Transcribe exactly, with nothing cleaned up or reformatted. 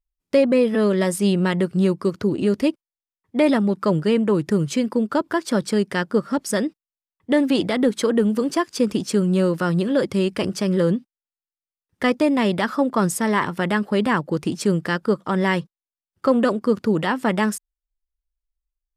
tê bê rờ là gì mà được nhiều cược thủ yêu thích? Đây là một cổng game đổi thưởng chuyên cung cấp các trò chơi cá cược hấp dẫn. Đơn vị đã được chỗ đứng vững chắc trên thị trường nhờ vào những lợi thế cạnh tranh lớn. Cái tên này đã không còn xa lạ và đang khuấy đảo của thị trường cá cược online. Cộng đồng cược thủ đã và đang